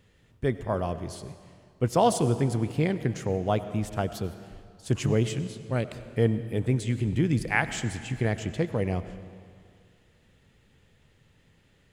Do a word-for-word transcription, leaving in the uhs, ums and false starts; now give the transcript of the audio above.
Big part, obviously. But it's also the things that we can control, like these types of situations. Right. And, and things you can do, these actions that you can actually take right now.